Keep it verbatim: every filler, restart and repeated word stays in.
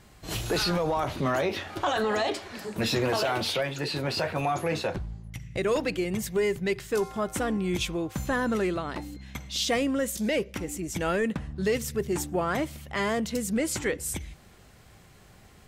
This is my wife, Mairead. Hello, Mairead. This is going to sound strange. This is my second wife, Lisa. It all begins with Mick Philpott's unusual family life. Shameless Mick, as he's known, lives with his wife and his mistress.